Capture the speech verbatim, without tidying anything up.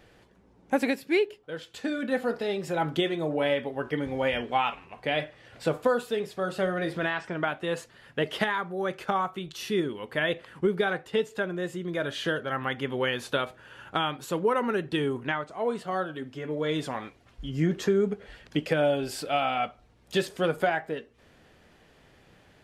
That's a good speak. There's two different things that I'm giving away, but we're giving away a lot of them, okay? So first things first, everybody's been asking about this, the Cowboy Coffee Chew, okay? We've got a tits ton of this, even got a shirt that I might give away and stuff. Um, so what I'm gonna do, now it's always hard to do giveaways on YouTube because uh, just for the fact that